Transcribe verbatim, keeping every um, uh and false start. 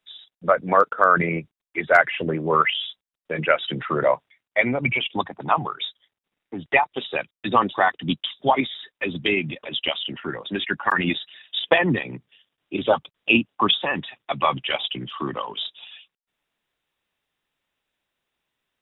but Mark Carney is actually worse than Justin Trudeau. And let me just look at the numbers. His deficit is on track to be twice as big as Justin Trudeau's. Mister Carney's spending is up eight percent above Justin Trudeau's.